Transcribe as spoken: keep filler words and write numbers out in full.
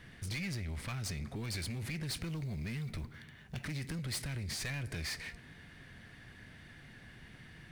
Dizem ou fazem coisas movidas pelo momento, acreditando estarem certas,